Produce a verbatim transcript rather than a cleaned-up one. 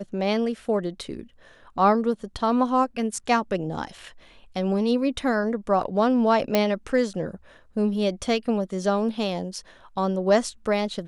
with manly fortitude, armed with a tomahawk and scalping knife, and when he returned brought one white man a prisoner, whom he had taken with his own hands, on the west branch of